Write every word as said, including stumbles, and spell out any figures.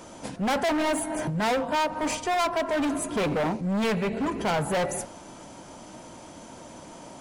Natomiast nauka Kościoła katolickiego nie wyklucza ze